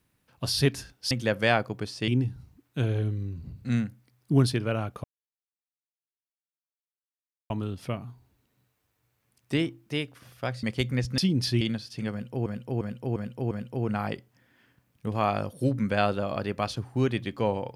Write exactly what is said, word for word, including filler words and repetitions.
at sætte... Ikke lade være at gå på scene. Øhm, mm. Uanset hvad der er kommet før. Det, det er faktisk... Man kan ikke næsten... Sin scene, og så tænker man, åh, men, åh, men, åh, men, åh, men, åh, nej. Nu har Ruben været der, og det er bare så hurtigt, det går...